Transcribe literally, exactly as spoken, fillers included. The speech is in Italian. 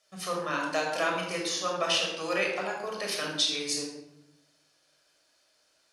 informata tramite il suo ambasciatore alla corte francese.